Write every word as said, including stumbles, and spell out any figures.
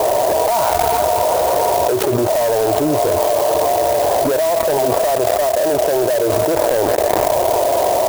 They should be following Jesus. Yet often we try to stop anything that is different